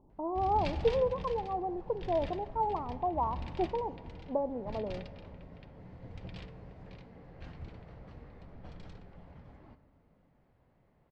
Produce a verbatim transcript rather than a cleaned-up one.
โอ้ทีนี้จะทำยังไงวันนี้คุณเจก็ไม่เข้าร้านปะวะกูก็เลยเดินหนีออกมาเลย